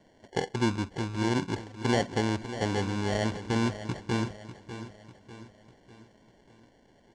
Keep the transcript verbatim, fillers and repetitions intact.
Die Diffusion ist unabhängig von der linearen Geschwindigkeit.